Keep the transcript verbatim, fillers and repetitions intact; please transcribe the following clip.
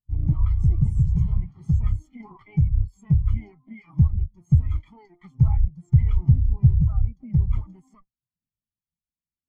twenty percent skill, eighty percent gear, be one hundred percent clear, cause riding was ill. Who told his body be the one that's up?